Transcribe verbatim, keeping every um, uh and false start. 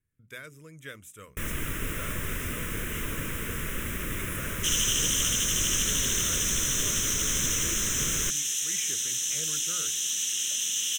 Dazzling gemstones. Free shipping and returns.